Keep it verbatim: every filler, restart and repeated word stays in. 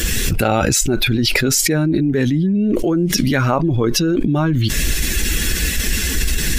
Da ist natürlich Christian in Berlin und wir haben heute mal wieder